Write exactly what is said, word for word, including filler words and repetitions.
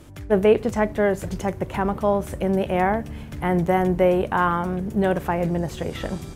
The vape detectors detect the chemicals in the air, and then they um, notify administration.